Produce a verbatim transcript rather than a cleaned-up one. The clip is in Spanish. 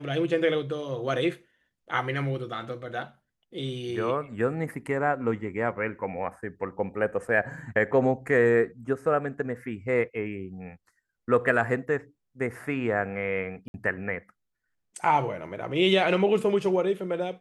Hay mucha gente que le gustó What If. A mí no me gustó tanto, ¿verdad? Y Yo, yo ni siquiera lo llegué a ver como así por completo. O sea, es como que yo solamente me fijé en lo que la gente decían en internet. Ah, bueno, mira, a mí ya no me gustó mucho What If, en verdad,